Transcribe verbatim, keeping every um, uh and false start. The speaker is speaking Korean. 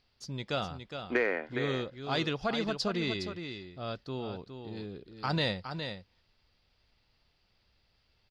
습니까? 네. 그 네. 아이들 화리 화철이 아, 또, 아, 또 예, 안에 안에